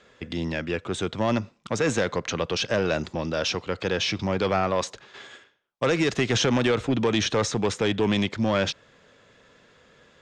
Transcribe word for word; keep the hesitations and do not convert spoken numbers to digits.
legényebbek között van. Az ezzel kapcsolatos ellentmondásokra keressük majd a választ. A legértékesebb magyar futballista a Szoboszlai Dominik ma este